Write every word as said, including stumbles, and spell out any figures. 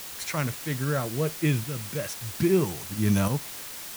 Just trying to figure out what is the best build, you know?